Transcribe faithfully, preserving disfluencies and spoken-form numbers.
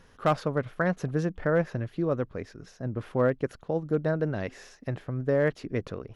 Cross over to France and visit Paris and a few other places, and before it gets cold, go down to Nice, and from there to Italy.